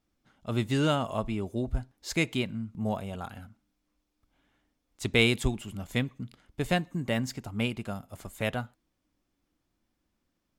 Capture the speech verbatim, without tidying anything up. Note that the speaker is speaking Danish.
og vil videre op i Europa, skal gennem Moria-lejren. Tilbage i to tusind og femten befandt den danske dramatiker og forfatter